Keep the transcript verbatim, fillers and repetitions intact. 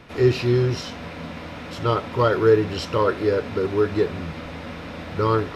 issues. It's not quite ready to start yet, but we're getting darn